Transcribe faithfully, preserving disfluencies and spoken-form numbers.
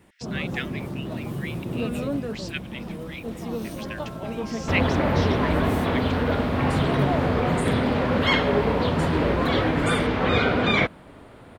Night jumping Bowling Green Eagle for seventy-three. It was their twenty-sixth straight victory.